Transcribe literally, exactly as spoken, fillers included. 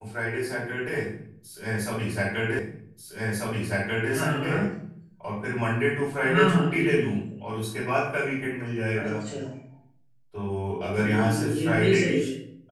Friday Saturday, sorry Saturday, sorry Saturday Sunday, हाँ। और फिर मंडे टू फ्राइडे हाँ हाँ छुट्टी ले लूं, और उसके बाद का वीकेंड मिल जाएगा। अच्छा। तो अगर यहाँ हाँ से ये ये फ्राइडे की, सही है।